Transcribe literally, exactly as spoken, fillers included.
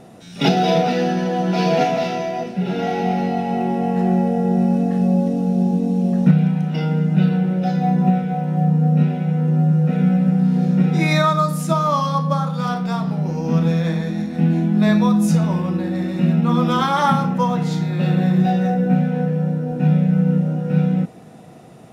Io non so parlare d'amore, l'emozione non ha voce.